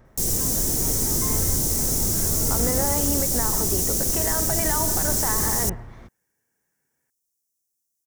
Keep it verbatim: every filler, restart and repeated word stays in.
Ma'am, nananahimik na ako dito. Ba't kailangan pa nila akong parusahan?